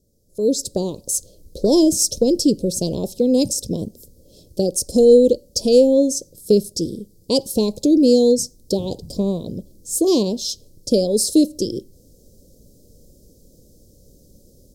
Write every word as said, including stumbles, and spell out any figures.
First box, plus twenty percent off your next month. That's code tails fifty at factormeals.com slash tails50.